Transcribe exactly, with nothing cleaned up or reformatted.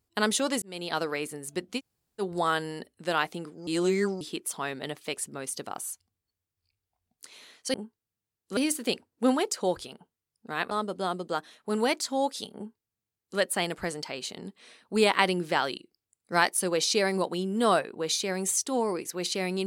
And I'm sure there's many other reasons, but this is the one that I think really hits home and affects most of us. So here's the thing. When we're talking, right, blah, blah, blah, blah, blah, when we're talking, let's say in a presentation, we are adding value, right? So we're sharing what we know, we're sharing stories, we're sharing